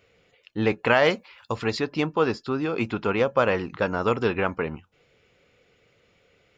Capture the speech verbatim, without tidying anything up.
Lecrae ofreció tiempo de estudio y tutoría para el ganador del Gran Premio.